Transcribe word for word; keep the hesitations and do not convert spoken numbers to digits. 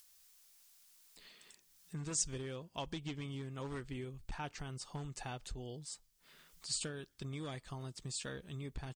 In this video, I'll be giving you an overview of Patran's Home tab tools. To start, the new icon lets me start a new Patran